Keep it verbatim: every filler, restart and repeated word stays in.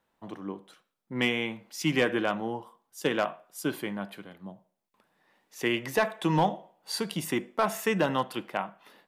l'autre. Mais s'il y a de l'amour, cela se fait naturellement. C'est exactement ce qui s'est passé dans notre cas.